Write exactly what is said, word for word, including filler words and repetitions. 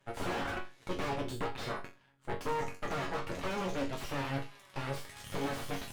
Technology Bookshop for talk about what the family will describe as domestic